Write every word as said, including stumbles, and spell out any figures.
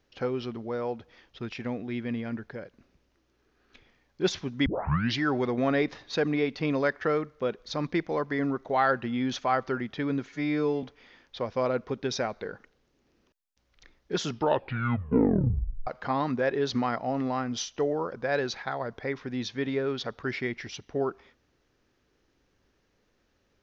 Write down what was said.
toes of the weld so that you don't leave any undercut. This would be easier with a one eighth seventy eighteen electrode, but some people are being required to use five thirty-two in the field, so I thought I'd put this out there. This is brought to you dot com. That is my online store. That is how I pay for these videos. I appreciate your support.